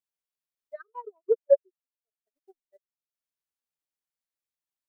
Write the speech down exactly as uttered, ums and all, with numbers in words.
Ramarao